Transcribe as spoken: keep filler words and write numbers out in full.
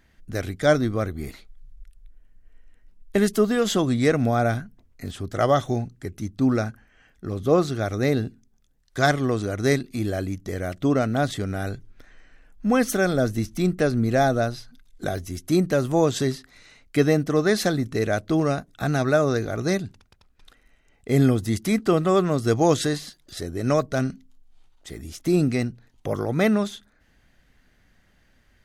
de Ricardo y Barbieri. El estudioso Guillermo Ara, en su trabajo que titula Los dos Gardel, Carlos Gardel y la literatura nacional, muestran las distintas miradas, las distintas voces que dentro de esa literatura han hablado de Gardel. En los distintos tonos de voces se denotan, se distinguen, por lo menos,